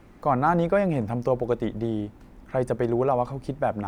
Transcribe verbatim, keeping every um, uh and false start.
ก่อนหน้านี้ก็ยังเห็นทำตัวปกติดีใครจะไปรู้ล่ะว่าเขาคิดแบบไหน